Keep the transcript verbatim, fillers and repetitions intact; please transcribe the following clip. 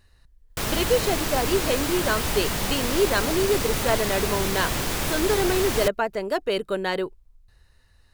British అధికారి henry Ramsay దీన్ని రమణీయ దృశ్యాల నడుమ ఉన్న సుందరమైన జలపాతంగా పేర్కొన్నారు.